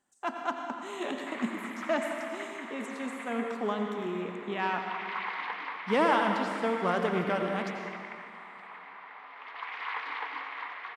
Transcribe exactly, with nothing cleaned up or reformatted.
it's just, it's just so clunky. Yeah. Yeah, I'm just so glad that we've got an extra.